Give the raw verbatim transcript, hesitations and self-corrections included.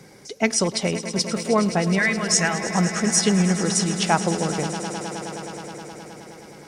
Exultate was performed by Mary Moselle on the Princeton University Chapel organ.